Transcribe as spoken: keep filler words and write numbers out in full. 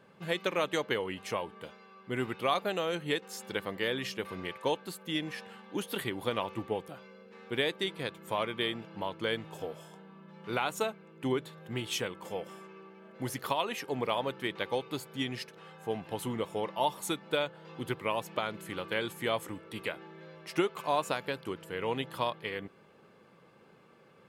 Habt ihr Radio B O eingeschaltet? Wir übertragen euch jetzt den evangelisch reformierten Gottesdienst aus der Kirche Adelboden. Predigt hat die Pfarrerin Madeleine Koch. Lesen tut Michelle Koch. Musikalisch umrahmt wird der Gottesdienst vom Posaunenchor Achseten und der Brassband Philadelphia Frutigen. Das Stück ansagen tut Veronika Ern.